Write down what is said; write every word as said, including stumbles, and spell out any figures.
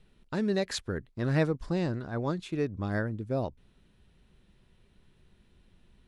I'm an expert, and I have a plan I want you to admire and develop.